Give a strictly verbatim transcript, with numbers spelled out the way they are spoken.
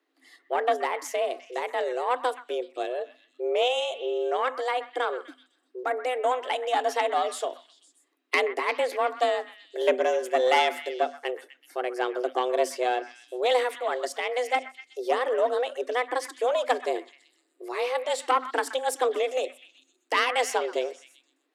What does that say? That a lot of people may not like Trump, but they don't like the other side also. And that is what the liberals, the left, the and for example the Congress here will have to understand is that यार लोग हमें इतना trust क्यों नहीं करते हैं? Why have they stopped trusting us completely? That is something